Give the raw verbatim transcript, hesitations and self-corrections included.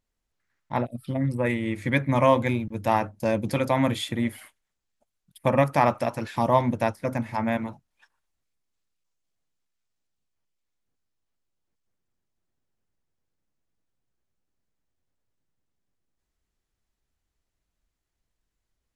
على افلام زي في بيتنا راجل بتاعت بطولة عمر الشريف. اتفرجت على بتاعت الحرام بتاعت فاتن حمامة.